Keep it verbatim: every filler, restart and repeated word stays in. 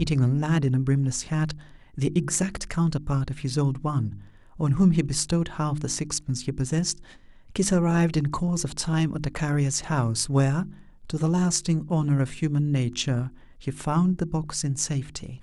eating a lad in a brimless hat, the exact counterpart of his old one, on whom he bestowed half the sixpence he possessed, Kit arrived in course of time at the carrier's house, where, to the lasting honour of human nature, he found the box in safety.